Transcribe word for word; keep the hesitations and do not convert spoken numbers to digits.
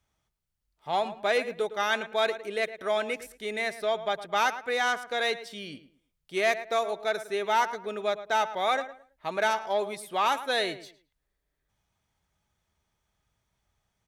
हम पैघ दोकान पर इलेक्ट्रॉनिक्स कीनयसँ बचबाक प्रयास करैत छी किएक तँ ओकर सेवाक गुणवत्ता पर हमरा अविश्वास अछि।